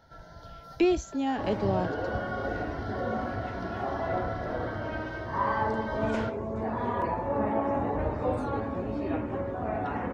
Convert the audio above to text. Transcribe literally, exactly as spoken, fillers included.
Песня Эдуард.